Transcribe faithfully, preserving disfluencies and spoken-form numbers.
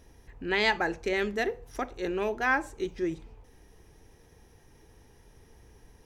nayaɓal temedere foti e nogas e joyi